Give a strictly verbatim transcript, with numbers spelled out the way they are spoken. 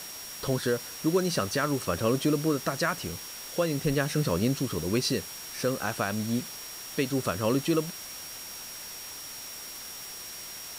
同时，如果你想加入反潮流俱乐部的大家庭，欢迎添加生小音助手的微信生 F M 一，备注反潮流俱乐部。